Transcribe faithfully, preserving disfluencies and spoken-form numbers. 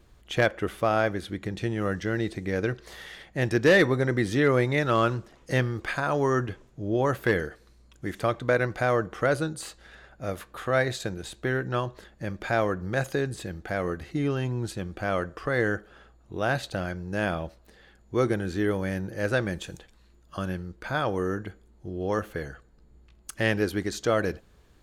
chapter five as we continue our journey together. And today we're going to be zeroing in on empowered warfare. We've talked about empowered presence of Christ and the Spirit and all, empowered methods, empowered healings, empowered prayer last time. Now we're going to zero in, as I mentioned, on empowered warfare. And as we get started,